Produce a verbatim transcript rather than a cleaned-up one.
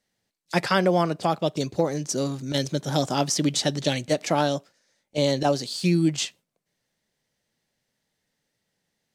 I kind of want to talk about the importance of men's mental health. Obviously, we just had the Johnny Depp trial, and that was a huge